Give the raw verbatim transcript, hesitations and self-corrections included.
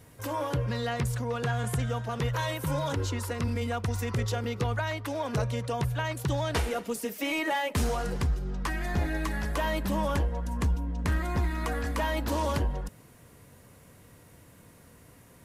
Hold me like scroll and see up on me iPhone. She send me a pussy picture, me go right home. Cock it off like stone. Your pussy feel like gold. Tight hole, tight hole.